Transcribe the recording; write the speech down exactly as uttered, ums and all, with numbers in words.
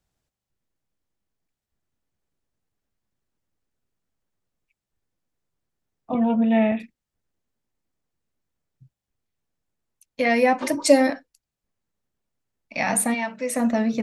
Olabilir. Ya yaptıkça ya sen yaptıysan tabii ki